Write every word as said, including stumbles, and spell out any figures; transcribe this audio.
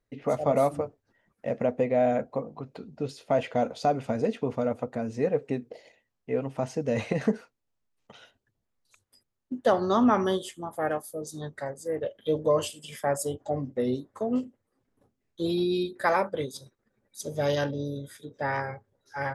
Tipo, a Sabe assim? farofa é pra pegar. co- co- Tu, tu faz, cara, sabe fazer, tipo, farofa caseira? Porque eu não faço ideia. Então, normalmente uma farofazinha caseira eu gosto de fazer com bacon e calabresa. Você vai ali fritar a